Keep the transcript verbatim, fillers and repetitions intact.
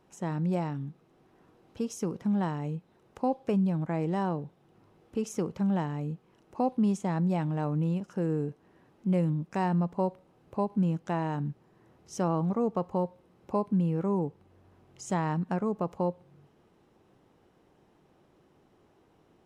สามอย่างภิกษุทั้งหลายภพเป็นอย่างไรเล่าภิกษุทั้งหลายภพมีสามอย่างเหล่านี้คือ หนึ่ง. กามภพภพมีกาม สอง. รูปภพภพมีรูป สาม. อรูปภพ